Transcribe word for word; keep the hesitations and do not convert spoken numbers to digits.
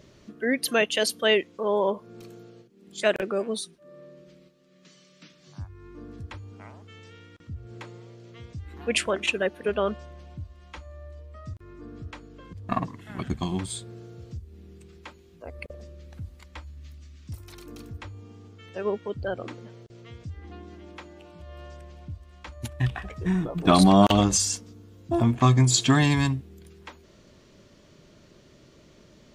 Boots, my chest plate, or shadow goggles. Which one should I put it on? Um, with the goggles. Okay. I will put that on there. Dumbass. I'm fucking streaming.